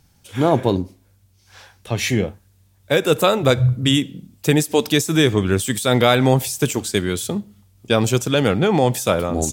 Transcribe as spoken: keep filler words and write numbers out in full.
Ne yapalım? Taşıyor. Evet Atan, bak bir tenis podcast'ı da yapabiliriz. Çünkü sen Gael Monfils'i de çok seviyorsun. Yanlış hatırlamıyorum değil mi? Monfils hayranısın.